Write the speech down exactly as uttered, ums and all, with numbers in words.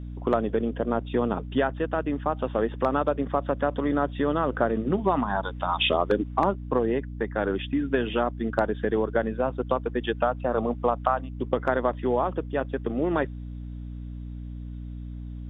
la nivel internațional. Piațeta din fața sau esplanada din fața Teatrului Național, care nu va mai arăta așa. Avem alt proiect pe care îl știți deja, prin care se reorganizează toată vegetația, rămân platanii, după care va fi o altă piațetă mult mai